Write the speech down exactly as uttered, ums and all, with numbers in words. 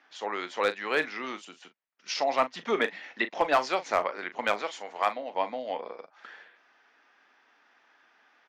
sur, le, sur la durée, le jeu se, se change un petit peu, mais les premières heures, ça, les premières heures sont vraiment, vraiment... Euh,